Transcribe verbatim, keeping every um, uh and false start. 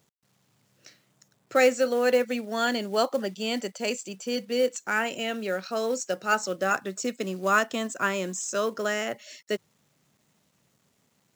Praise the Lord, everyone, and welcome again to Tasty Tidbits. I am your host, Apostle Doctor Tiffany Watkins. I am so glad that